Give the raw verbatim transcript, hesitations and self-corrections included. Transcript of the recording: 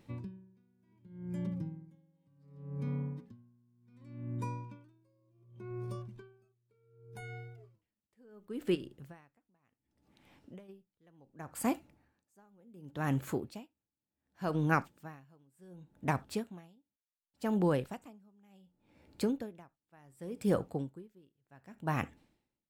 Thưa quý vị và các bạn, đây là mục đọc sách do Nguyễn Đình Toàn phụ trách. Hồng Ngọc và Hồng Dương đọc trước máy. Trong buổi phát thanh hôm nay, chúng tôi đọc và giới thiệu cùng quý vị và các bạn